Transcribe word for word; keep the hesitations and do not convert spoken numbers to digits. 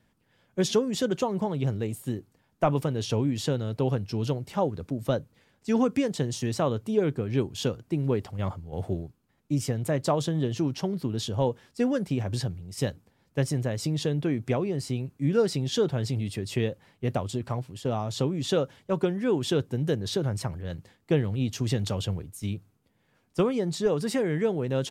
而手语社的状况也很类似，大部分的手语社呢都很着重跳舞的部分，几乎会变成学校的第二个热舞社，定位同样很模糊。以前在招生人数充足的时候，这些问题还不是很明显，但现在新生对于表演型、娱乐型社团兴趣缺缺，也导致康复社啊、手语社要跟热舞社等等的社团抢人，更容易出现招生危机。总而言之哦，这些人认为呢，